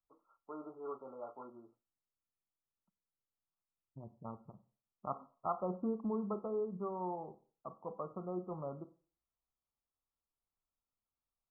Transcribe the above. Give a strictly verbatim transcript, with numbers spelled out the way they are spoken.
कोई भी हीरो चलेगा, कोई भी। अच्छा अच्छा। आप आप ऐसी एक मूवी बताइए जो आपको पसंद आई तो मैं भी।